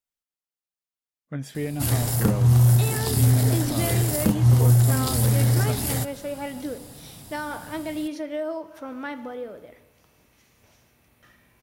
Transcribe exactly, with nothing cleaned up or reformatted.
When three and a half year old. And it's very, very useful. Now, here's my hand. I'm going to show you how to do it. Now, I'm going to use a little from my buddy over there.